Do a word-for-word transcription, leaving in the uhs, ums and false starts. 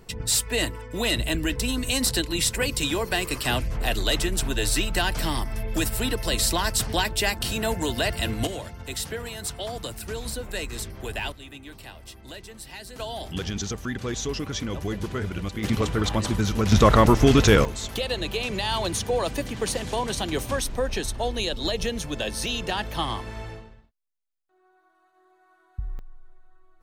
Spin, win, and redeem instantly straight to your bank account at legends with a z dot com. With free-to-play slots, blackjack, keno, roulette, and more. Experience all the thrills of Vegas without leaving your couch. Legends has it all. Legends is a free-to-play social casino. Void where prohibited. Must be eighteen plus. Play responsibly. Visit legends dot com for full details. Get in the game now and score a fifty percent bonus on your first purchase only at legends with a z dot com.